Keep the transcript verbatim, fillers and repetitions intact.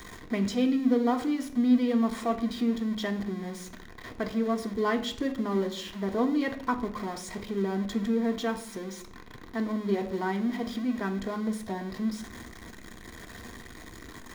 maintaining the loveliest medium of fortitude and gentleness, but he was obliged to acknowledge that only at Uppercross had he learned to do her justice, and only at Lyme had he begun to understand himself.